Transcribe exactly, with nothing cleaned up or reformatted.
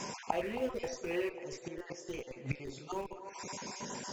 I really experienced the